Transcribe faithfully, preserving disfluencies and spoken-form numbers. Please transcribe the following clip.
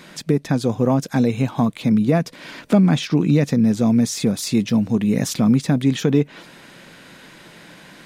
به تظاهرات علیه حاکمیت و مشروعیت نظام سیاسی جمهوری اسلامی تبدیل شده